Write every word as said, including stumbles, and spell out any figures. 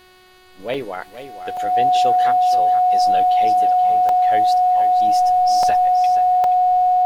Wewak, the provincial capital, is located on the coast of East Sepik.